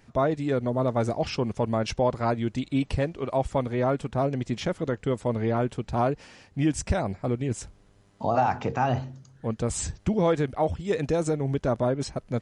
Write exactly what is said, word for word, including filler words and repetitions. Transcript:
bei, die ihr normalerweise auch schon von meinsportradio punkt de kennt und auch von Real Total, nämlich den Chefredakteur von Real Total, Nils Kern. Hallo Nils. Hola, ¿qué tal? Und dass du heute auch hier in der Sendung mit dabei bist, hat